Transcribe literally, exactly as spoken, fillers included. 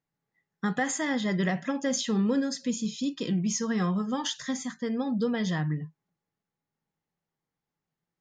Un passage à de la plantation monospécifique lui serait en revanche très certainement dommageable.